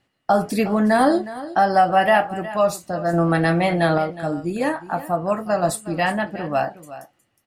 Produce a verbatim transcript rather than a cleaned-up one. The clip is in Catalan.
El tribunal elevarà proposta de nomenament a l'alcaldia a favor de l'aspirant aprovat.